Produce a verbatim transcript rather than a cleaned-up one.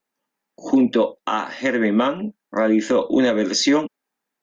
Junto a Herbie Mann realizó una versión